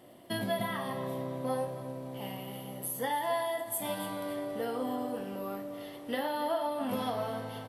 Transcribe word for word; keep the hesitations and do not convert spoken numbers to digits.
But I won't hesitate no more, no more.